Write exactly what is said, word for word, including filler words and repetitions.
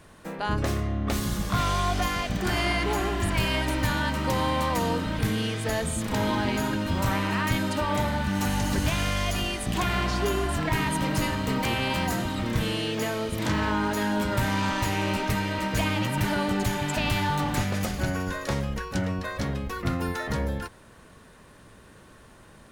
Buck. All that glitters is not gold. He's a spoiled brat, I'm told. For daddy's cash, he's grasping tooth and nail. He knows how to ride daddy's coat tail.